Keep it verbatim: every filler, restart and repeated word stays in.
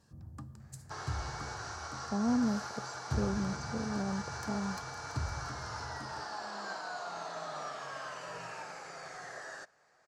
Самый последний сезон два.